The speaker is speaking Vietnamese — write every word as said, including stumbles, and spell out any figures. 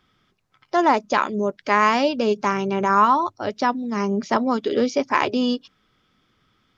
Tức là chọn một cái đề tài nào đó ở trong ngành, xong rồi tụi tôi sẽ phải đi